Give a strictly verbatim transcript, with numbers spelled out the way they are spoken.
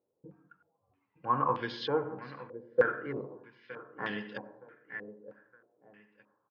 One of his servants fell ill, and it